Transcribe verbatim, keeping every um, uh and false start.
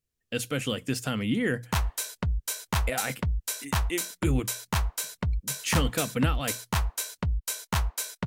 especially like this time of year, yeah, I, it, it, it would chunk up, but not like